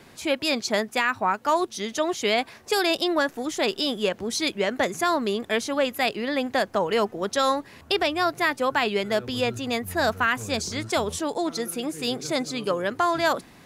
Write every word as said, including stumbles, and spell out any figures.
却变成嘉华高职中学，就连英文浮水印也不是原本校名，而是位在云林的斗六国中。一本要价九百元的毕业纪念册，发现十九处误植情形，甚至有人爆料。